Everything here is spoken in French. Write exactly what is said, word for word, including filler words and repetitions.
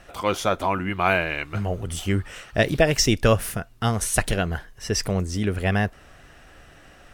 Satan lui-même. Mon Dieu. Euh, il paraît que c'est tough en sacrement. C'est ce qu'on dit, là, vraiment.